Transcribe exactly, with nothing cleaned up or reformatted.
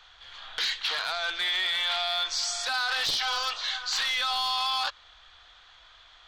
که علی از سرشون زیاد